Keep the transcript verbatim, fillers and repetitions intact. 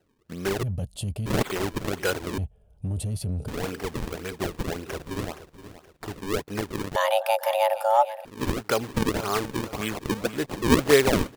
میرے بچے کے پیٹ میں درد نے مجھے اس امکان کو بتانے کو فون کر دیا کہ وہ اپنے گلداری کے کریئر کو کم پران کی چیز کے بدلے چھوڑ دے گا.